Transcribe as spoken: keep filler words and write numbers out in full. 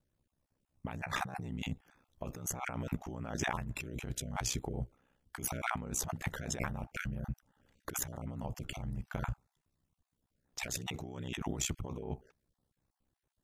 만약 하나님이 어떤 사람은 구원하지 않기로 결정하시고 그 사람을 선택하지 않았다면 그 사람은 어떻게 합니까? 자신이 구원이 이루고 싶어도